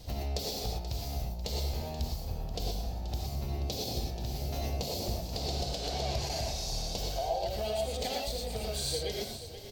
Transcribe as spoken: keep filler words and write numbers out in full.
Across Wisconsin from Civic